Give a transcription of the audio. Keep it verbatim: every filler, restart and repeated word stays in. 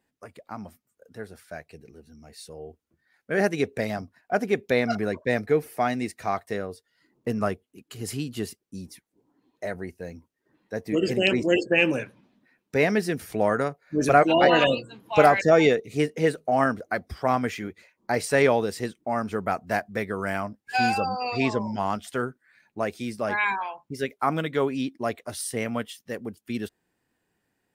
like I'm a there's a fat kid that lives in my soul. Maybe I had to get Bam. I have to get Bam and be like, Bam, go find these cocktails and like because he just eats everything. That dude. Where does Bam, where does Bam live? Bam is in Florida, but, in Florida. I, I, in Florida. But I'll tell you, his his arms. I promise you, I say all this. His arms are about that big around. He's oh. a he's a monster. Like he's like wow. he's like I'm gonna go eat like a sandwich that would feed us.